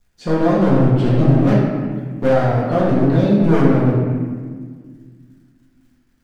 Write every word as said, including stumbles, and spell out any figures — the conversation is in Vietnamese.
Sau đó mình sẽ nhìn mắt và có những cái người